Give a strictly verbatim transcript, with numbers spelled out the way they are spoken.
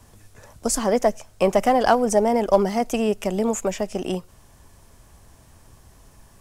بص حضرتك، انت كان الاول زمان الامهات تيجي يتكلموا في مشاكل ايه؟